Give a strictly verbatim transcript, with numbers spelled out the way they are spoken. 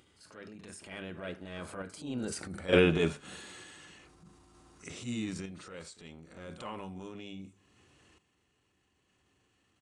It's greatly discounted right now for a team that's competitive. He is interesting. Uh, Donald Mooney